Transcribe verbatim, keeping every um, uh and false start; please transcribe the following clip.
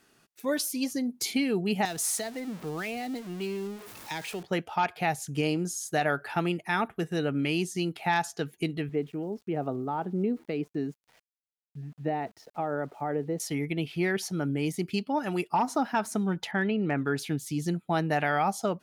For season two, we have seven brand new actual play podcast games that are coming out with an amazing cast of individuals. We have a lot of new faces that are a part of this. So you're going to hear some amazing people. And we also have some returning members from season one that are also